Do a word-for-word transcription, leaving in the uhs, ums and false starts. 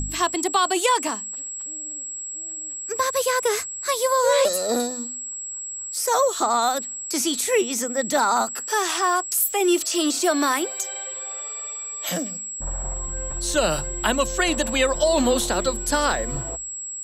happened to Baba Yaga? Baba Yaga, are you all right? Uh, so hard to see trees in the dark. Perhaps then you've changed your mind? Sir, I'm afraid that we are almost out of time.